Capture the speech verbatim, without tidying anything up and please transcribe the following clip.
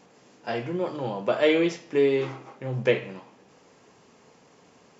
I do not know ah but I always play you know bag you know